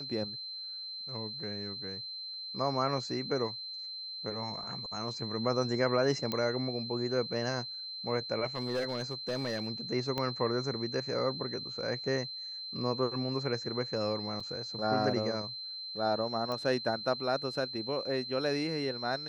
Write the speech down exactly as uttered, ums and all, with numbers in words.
¿entiendes? Ok, ok. No, mano, sí, pero, pero, ah, mano, siempre es bastante que hablar y siempre da como que un poquito de pena molestar a la familia con esos temas. Ya mucho te hizo con el favor de servirte de fiador porque tú sabes que no todo el mundo se le sirve fiador, mano. O sea, eso es full Claro, delicado. claro, mano, o sea, y tanta plata, o sea, el tipo, eh, yo le dije y el man